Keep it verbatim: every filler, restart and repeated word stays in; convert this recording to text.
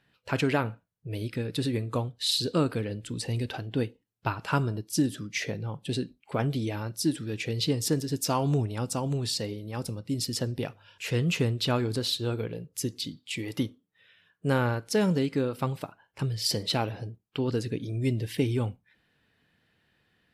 他就让每一个就是员工十二个人组成一个团队，把他们的自主权哦，就是管理啊自主的权限，甚至是招募，你要招募谁，你要怎么定时程表，全权交由这十二个人自己决定。那这样的一个方法，他们省下了很多的这个营运的费用。